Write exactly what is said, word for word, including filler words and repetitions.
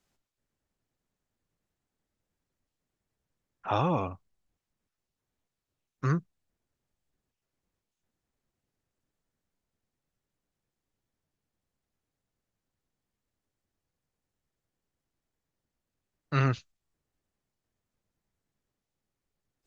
Oh. Mhm. Mhm.